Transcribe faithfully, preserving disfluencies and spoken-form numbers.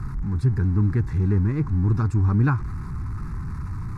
مجھے گندم کے تھیلے میں ایک مردہ چوہا ملا۔